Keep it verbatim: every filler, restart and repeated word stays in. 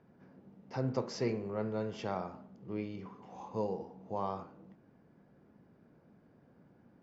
Tan Tock Seng Run Run Shaw Lui Hah Wah